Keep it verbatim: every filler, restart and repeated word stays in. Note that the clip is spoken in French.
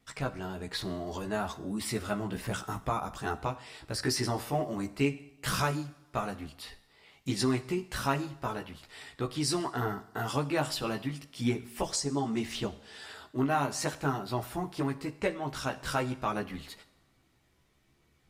remarquable hein, avec son renard, où c'est vraiment de faire un pas après un pas, parce que ces enfants ont été trahis par l'adulte. Ils ont été trahis par l'adulte. Donc ils ont un, un regard sur l'adulte qui est forcément méfiant. On a certains enfants qui ont été tellement tra- trahis par l'adulte.